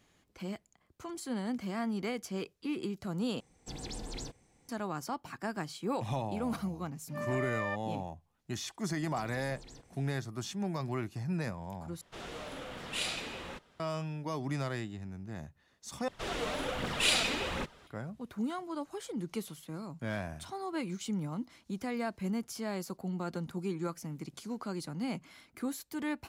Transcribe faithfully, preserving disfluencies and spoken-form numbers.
대, 품수는 대한일의 제일 일 턴이 사러 와서 박아가시오. 어, 이런 광고가 났습니다. 그래요. 예. 십구 세기 말에 국내에서도 신문 광고를 이렇게 했네요. 그렇습니다. 서양과 우리나라 얘기했는데 서양 어, 동양보다 훨씬 늦게 썼어요. 네. 천오백육십 년 이탈리아 베네치아에서 공부하던 독일 유학생들이 귀국하기 전에 교수들을